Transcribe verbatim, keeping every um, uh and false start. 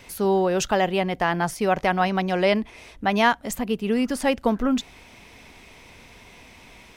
zu Euskal Herrian eta nazioartean oain baino lehen, baina ez dakit iruditu zait konplun